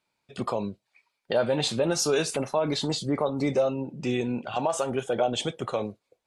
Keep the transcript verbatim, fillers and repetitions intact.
mitbekommen. Ja, wenn ich, wenn es so ist, dann frage ich mich, wie konnten die dann den Hamas-Angriff da gar nicht mitbekommen?